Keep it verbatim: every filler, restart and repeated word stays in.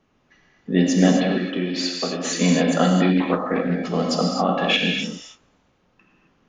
It is meant to reduce what is seen as undue corporate influence on politicians.